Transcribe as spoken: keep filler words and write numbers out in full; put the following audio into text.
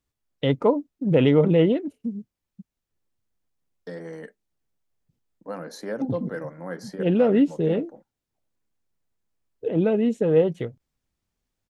Echo de League of Legends. Eh, bueno, es cierto, pero no es cierto. Él lo al mismo dice, ¿eh? tiempo. Él lo dice, de hecho.